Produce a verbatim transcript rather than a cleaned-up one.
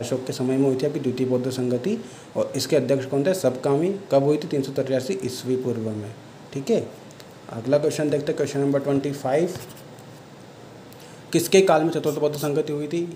अशोक के समय में हुई थी आपकी द्वितीय बौद्ध संगति, और इसके अध्यक्ष कौन थे? सबकामी। कब हुई थी? तीन सौ तिरासी ईस्वी पूर्व में। ठीक है, अगला क्वेश्चन देखते हैं, क्वेश्चन नंबर ट्वेंटी फाइव। किसके काल में चतुर्थ बौद्ध संगति हुई थी?